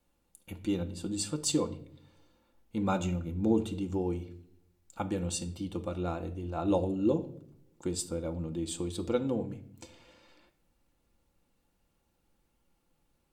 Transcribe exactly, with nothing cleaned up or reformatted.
è piena di soddisfazioni. Immagino che molti di voi abbiano sentito parlare della Lollo, questo era uno dei suoi soprannomi.